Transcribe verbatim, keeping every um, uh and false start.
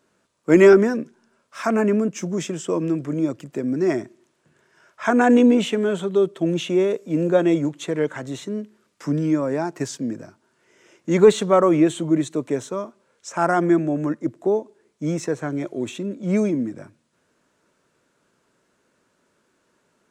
왜냐하면 하나님은 죽으실 수 없는 분이었기 때문에 하나님이시면서도 동시에 인간의 육체를 가지신 분이어야 됐습니다. 이것이 바로 예수 그리스도께서 사람의 몸을 입고 이 세상에 오신 이유입니다.